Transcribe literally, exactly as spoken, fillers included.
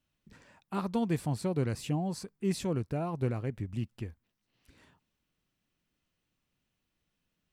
Ardent défenseur de la science et sur le tard de la République.